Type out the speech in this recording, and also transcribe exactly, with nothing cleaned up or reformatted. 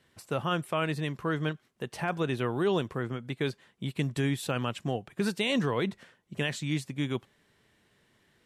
The home phone is an improvement. The tablet is a real improvement because you can do so much more. Because it's Android, you can actually use the Google